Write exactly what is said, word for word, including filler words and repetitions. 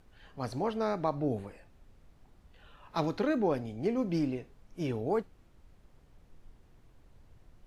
возможно, бобовые. А вот рыбу они не любили и очень